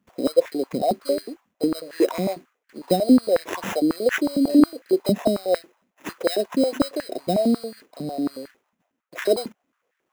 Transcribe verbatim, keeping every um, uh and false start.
ללכת לתיאטר, ומביאה גם חסמים מסוימים לתוך הסיטואציה הזאת, עדיין אמרנו, בסדר?